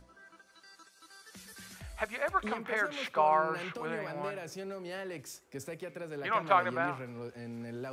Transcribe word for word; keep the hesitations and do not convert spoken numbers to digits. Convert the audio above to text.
Have you ever compared scars with anyone? You know what I'm talking about?